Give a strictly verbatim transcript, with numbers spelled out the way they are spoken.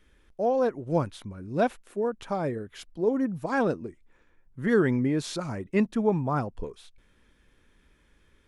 All at once my left fore tire exploded violently, veering me aside into a milepost.